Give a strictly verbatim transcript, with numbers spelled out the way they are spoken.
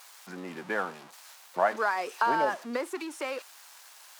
needed therein, right? Right. Uh, Mississippi State